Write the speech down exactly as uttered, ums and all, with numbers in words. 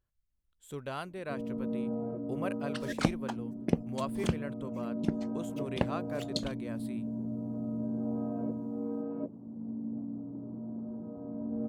Sudan ਦੇ ਰਾਸ਼ਟਰਪਤੀ ਉਮਰ ਅਲ ਬਸ਼ੀਰ ਵੱਲੋਂ ਮੁਆਫ਼ੀ ਮਿਲਣ ਤੋਂ ਬਾਅਦ ਉਸ ਨੂੰ ਰਿਹਾਅ ਕਰ ਦਿੱਤਾ ਗਿਆ ਸੀ।